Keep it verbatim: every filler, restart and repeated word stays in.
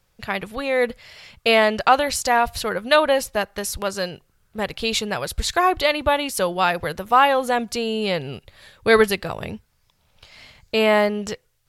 kind of weird. And other staff sort of noticed that this wasn't medication that was prescribed to anybody, so why were the vials empty and where was it going? And